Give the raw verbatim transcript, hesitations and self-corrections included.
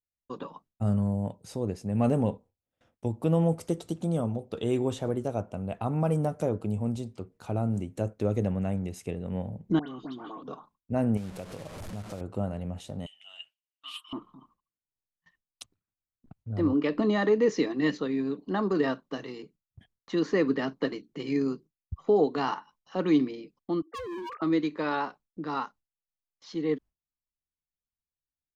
ほど。あの、そうですね。まあでも、僕の目的的にはもっと英語を喋りたかったので、あんまり仲良く日本人と絡んでいたってわけでもないんですけれども、なるほど、なるほど。何人かとは仲良くはなりましたね。うん。なの、でも逆にあれですよね、そういう南部であったり、中西部であったりっていう方が、ある意味、本当にアメリカが知れる